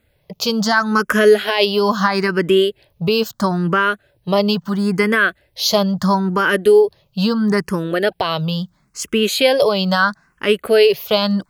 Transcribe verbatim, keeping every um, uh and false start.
ꯆꯤꯟꯖꯥꯛ ꯃꯈꯜ ꯍꯥꯏꯌꯨ ꯍꯥꯏꯔꯕꯗꯤ ꯕꯤꯐ ꯊꯣꯡꯕ, ꯃꯅꯤꯄꯨꯔꯤꯗꯅ ꯁꯟ ꯊꯣꯡꯕ ꯑꯗꯨ ꯌꯨꯝꯗ ꯊꯣꯡꯕꯅ ꯄꯥꯝꯃꯤ꯫ ꯁ꯭ꯄꯤꯁꯦꯜ ꯑꯣꯏꯅ ꯑꯩꯈꯣꯏ ꯐ꯭ꯔꯦꯟ